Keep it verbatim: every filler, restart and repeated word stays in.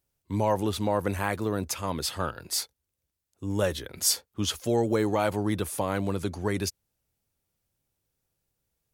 Marvelous Marvin Hagler and Thomas Hearns. Legends, whose four-way rivalry defined one of the greatest